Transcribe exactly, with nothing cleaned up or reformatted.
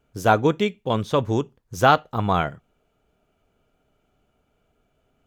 জাগতিক পঞ্চভূত জাত আমাৰ